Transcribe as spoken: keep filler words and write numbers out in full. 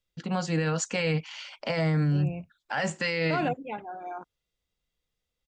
últimos videos que em, Sí. este, Todos los días lo veo.